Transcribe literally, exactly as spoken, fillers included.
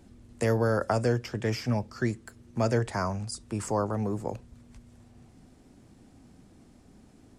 There were other traditional Creek mother towns before removal.